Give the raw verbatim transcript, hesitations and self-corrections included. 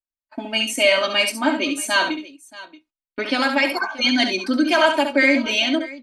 Convencer ela mais uma vez, sabe. Porque ela vai estar vendo ali tudo que ela está perdendo